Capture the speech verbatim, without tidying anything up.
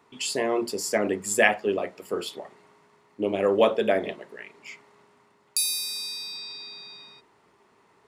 each sound to sound exactly like the first one, no matter what the dynamic range.